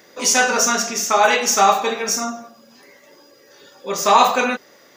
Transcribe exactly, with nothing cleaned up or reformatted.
इस तरह इसकी सारे की साफ करी कर और साफ करने